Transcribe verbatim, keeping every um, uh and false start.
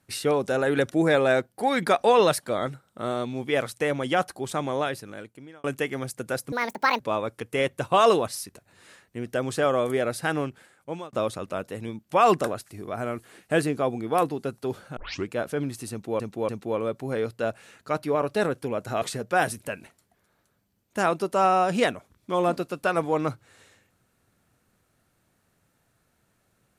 show täällä Yle Puheella ja kuinka ollaskaan uh, mun vierasteema jatkuu samanlaisena. Eli minä olen tekemässä tästä maailmasta parempaa, vaikka te ette halua sitä. Nimittäin mun seuraava vieras, hän on omalta osaltaan tehnyt valtavasti hyvää. Hän on Helsingin kaupungin valtuutettu sekä feministisen puolueen, puolueen, puolueen puheenjohtaja Katju Aro. Tervetuloa tähän aksia, pääsit tänne. Tää on tota hieno. Me ollaan tota tänä vuonna